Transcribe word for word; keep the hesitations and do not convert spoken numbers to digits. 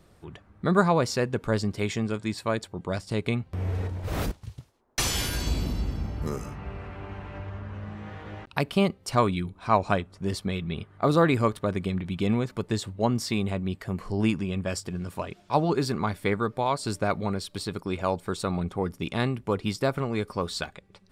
Remember how I said the presentations of these fights were breathtaking? I can't tell you how hyped this made me. I was already hooked by the game to begin with, but this one scene had me completely invested in the fight. Owl isn't my favorite boss, as that one is specifically held for someone towards the end, but he's definitely a close second.